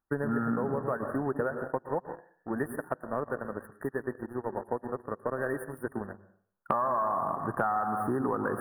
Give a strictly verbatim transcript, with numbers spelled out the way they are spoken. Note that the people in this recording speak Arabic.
في نمرة اللي هو برضه على اليوتيوب وتابعت فترة ولسه حتى النهارده لما بشوف كده فيديو ليه ببقى فاضي بدخل اتفرج عليه اسمه الزتونة. اه بتاع ميشيل ولا